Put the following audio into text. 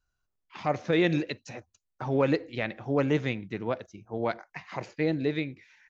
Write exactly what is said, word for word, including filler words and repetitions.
حرفيا الت- هو ل- يعني هو ليفينج دلوقتي، هو حرفيا ليفينج